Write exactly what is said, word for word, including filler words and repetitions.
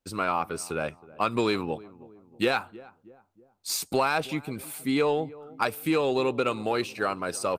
is my office today. Unbelievable. Yeah. Splash, you can feel, I feel a little bit of moisture on myself